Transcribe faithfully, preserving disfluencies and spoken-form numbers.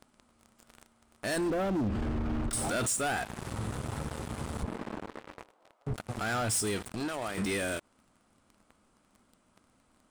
And, um, that's that. I honestly have no idea